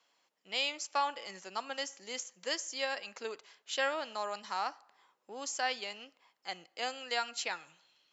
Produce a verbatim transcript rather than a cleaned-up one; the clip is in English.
Names found in the nominees' list this year include Cheryl Noronha, Wu Tsai Yen, and Ng Liang Chiang.